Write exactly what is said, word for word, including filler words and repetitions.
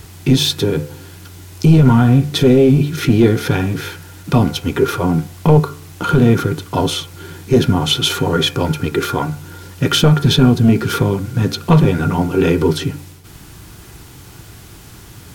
is de I M I twee vier vijf bandmicrofoon, ook geleverd als Yassmasters Voice bandmicrofoon. Exact dezelfde microfoon met alleen een ander labeltje.